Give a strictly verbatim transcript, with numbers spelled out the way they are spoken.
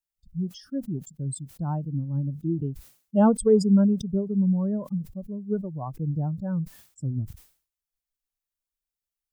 to pay tribute to those who've died in the line of duty. Now it's raising money to build a memorial on the Pueblo Riverwalk in downtown. So look,